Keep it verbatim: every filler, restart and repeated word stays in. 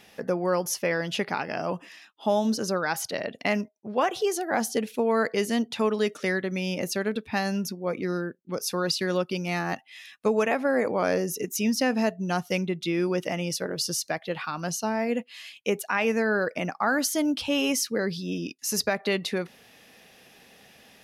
the World's Fair in Chicago, Holmes is arrested. And what he's arrested for isn't totally clear to me. It sort of depends what you're, what source you're looking at. But whatever it was, it seems to have had nothing to do with any sort of suspected homicide. It's either an arson case where he suspected to have